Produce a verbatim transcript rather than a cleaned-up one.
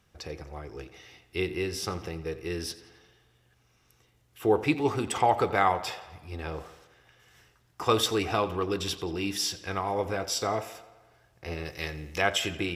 taken lightly. It is something that is, for people who talk about, you know, closely held religious beliefs and all of that stuff, and, and that should be